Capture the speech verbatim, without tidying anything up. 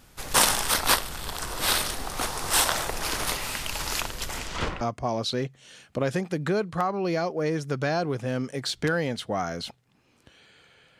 Uh, policy, but I think the good probably outweighs the bad with him experience-wise.